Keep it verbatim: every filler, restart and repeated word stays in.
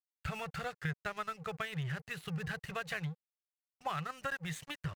ପ୍ରଥମ ଥର କ୍ରେତାମାନଙ୍କ ପାଇଁ ରିହାତି ସୁବିଧା ଥିବା ଜାଣି ମୁଁ ଆନନ୍ଦରେ ବିସ୍ମିତ।